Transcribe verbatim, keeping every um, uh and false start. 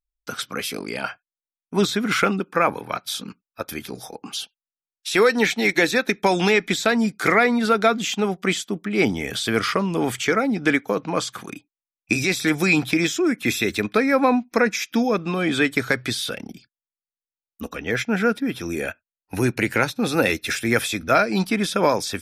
— так спросил я. — Вы совершенно правы, Ватсон, — ответил Холмс. — Сегодняшние газеты полны описаний крайне загадочного преступления, совершенного вчера недалеко от Москвы. И если вы интересуетесь этим, то я вам прочту одно из этих описаний. — Ну, конечно же, — ответил я. — Вы прекрасно знаете, что я всегда интересовался